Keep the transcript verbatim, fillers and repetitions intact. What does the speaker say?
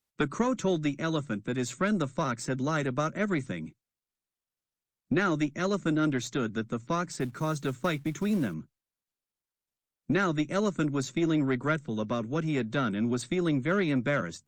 The crow told the elephant that his friend the fox had lied about everything. Now the elephant understood that the fox had caused a fight between them. Now the elephant was feeling regretful about what he had done and was feeling very embarrassed